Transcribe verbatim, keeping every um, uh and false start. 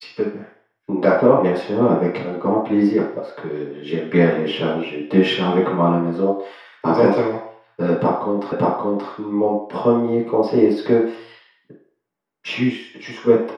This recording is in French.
s'il te plaît. D'accord, bien sûr, avec un grand plaisir, parce que j'aime bien les chats. J'ai deux chats avec moi à la maison. Par contre, Exactement. euh, par contre, par contre, mon premier conseil, est-ce que tu, tu souhaites